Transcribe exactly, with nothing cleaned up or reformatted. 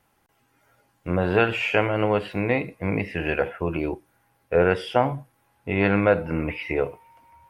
Mazal ccama n wass-nni mi tejreḥ ul-iw ar ass-a yal ma d-mmektiɣ.